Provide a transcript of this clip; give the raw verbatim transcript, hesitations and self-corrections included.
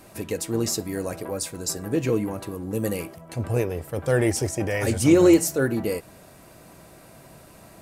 If it gets really severe like it was for this individual, you want to eliminate. Completely, for thirty, sixty days. Ideally, it's thirty days.